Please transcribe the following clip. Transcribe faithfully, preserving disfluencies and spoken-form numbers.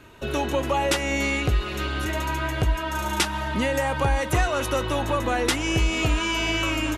Тупо болит. Нелепое тело, что тупо болит.